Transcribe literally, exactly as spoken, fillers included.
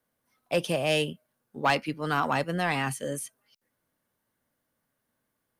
aka white people not wiping their asses.